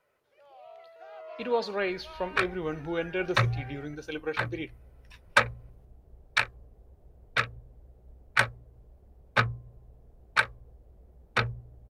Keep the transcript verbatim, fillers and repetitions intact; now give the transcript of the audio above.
It was raised from everyone who entered the city during the celebration period.